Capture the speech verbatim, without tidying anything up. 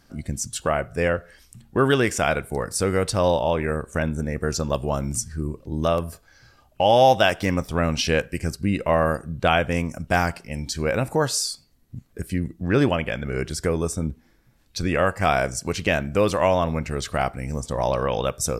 You can subscribe there. We're really excited for it. So go tell all your friends and neighbors and loved ones who love all that Game of Thrones shit, because we are diving back into it. And of course, if you really want to get in the mood, just go listen to the archives, which again, those are all on Winter is Crap, and you can listen to all our old episodes.